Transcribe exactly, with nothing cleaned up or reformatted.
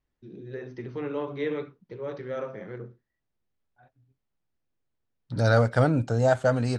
التليفون اللي هو في جيبك دلوقتي بيعرف يعمله. ده لو كمان انت يعرف يعمل ايه،